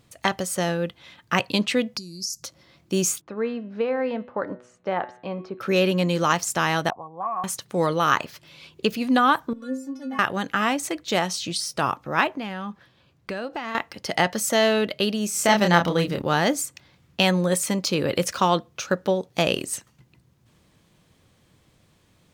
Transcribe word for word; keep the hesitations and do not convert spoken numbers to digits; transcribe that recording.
episode, I introduced these three very important steps into creating a new lifestyle that will last for life. If you've not listened to that one, I suggest you stop right now, go back to episode eighty-seven, I believe it was, and listen to it. It's called Triple A's.